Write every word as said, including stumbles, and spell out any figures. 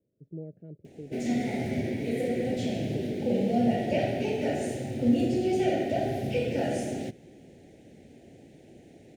It's more complicated. 공인중개사협회, 공인중개사협회, 펜커스.